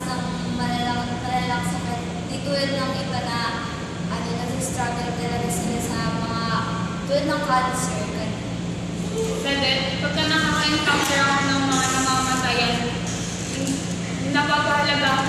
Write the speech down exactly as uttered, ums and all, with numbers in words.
Ang malalak sakit. Di tulad ng iba na ano, nag-struggle talaga sila sa mga tulad ng cancer. Pwede, pagka nakaka-encounter ako ng mga namamatayan, napapahalaga